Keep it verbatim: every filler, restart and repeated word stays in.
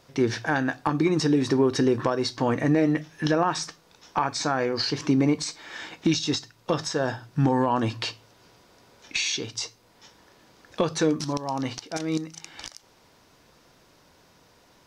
And I'm beginning to lose the will to live by this point. And then the last, I'd say, fifty minutes is just utter moronic shit. Utter moronic. I mean,